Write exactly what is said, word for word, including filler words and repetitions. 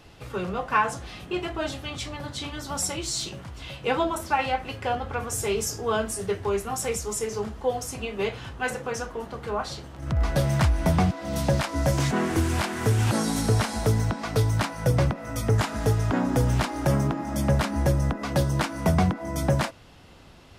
foi o meu caso, e depois de vinte minutinhos você estica. Eu vou mostrar aí aplicando pra vocês o antes e depois, não sei se vocês vão conseguir ver, mas depois eu conto o que eu achei.